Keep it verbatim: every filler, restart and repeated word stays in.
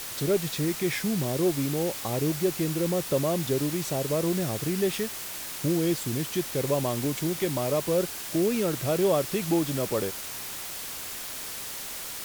અચરજ છે કે શું મારો વીમો આરોગ્ય કેન્દ્રમાં તમામ જરૂરી સારવારોને આવરી લેશે? હું એ સુનિશ્ચિત કરવા માંગુ છું કે મારા પર કોઈ અણધાર્યો આર્થિક બોજ ન પડે.